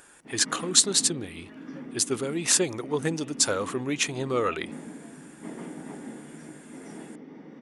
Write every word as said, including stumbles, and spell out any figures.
His closeness to me is the very thing that will hinder the tail from reaching him early.